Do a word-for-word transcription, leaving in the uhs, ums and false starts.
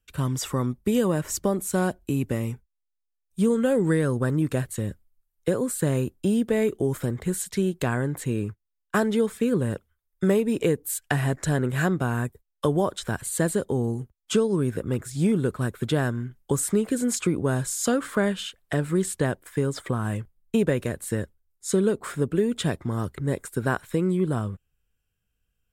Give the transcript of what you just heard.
comes from B O F sponsor eBay. You'll know real when you get it. It'll say eBay Authenticity Guarantee. And you'll feel it. Maybe it's a head-turning handbag, a watch that says it all, jewelry that makes you look like the gem, or sneakers and streetwear so fresh every step feels fly. eBay gets it. So look for the blue check mark next to that thing you love.